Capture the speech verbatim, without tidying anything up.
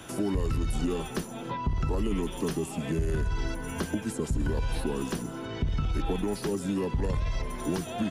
Pour la jodia, parler notre temps de si bien, ou qui ça c'est rap choisi. Et pendant choisir rap là, on